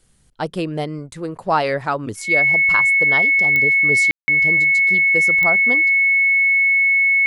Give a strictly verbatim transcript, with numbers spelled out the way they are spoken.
I came then to inquire how Monsieur had passed the night, and if Monsieur intended to keep this apartment.